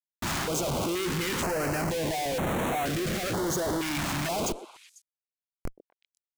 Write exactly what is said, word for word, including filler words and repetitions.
was a big hit for a number of our, our new partners that we met.